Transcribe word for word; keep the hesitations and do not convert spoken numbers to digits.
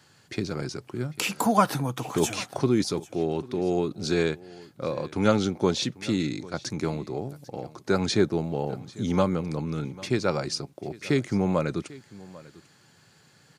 피해자가 있었고요. 키코 같은 것도 그렇죠. 또 키코도 있었고 또 이제 어, 동양증권 씨피 같은 경우도 어, 그때 당시에도 뭐 이만 명 넘는 피해자가 있었고 피해 규모만 해도